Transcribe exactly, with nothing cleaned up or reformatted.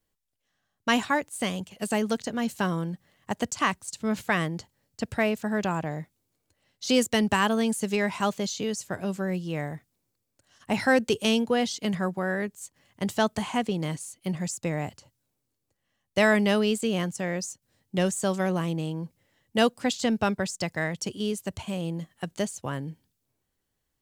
My heart sank as I looked at my phone at the text from a friend to pray for her daughter. She has been battling severe health issues for over a year. I heard the anguish in her words and felt the heaviness in her spirit. There are no easy answers, no silver lining, no Christian bumper sticker to ease the pain of this one.